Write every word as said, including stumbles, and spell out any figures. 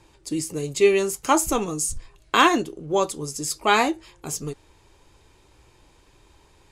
to its Nigerian customers and what was described as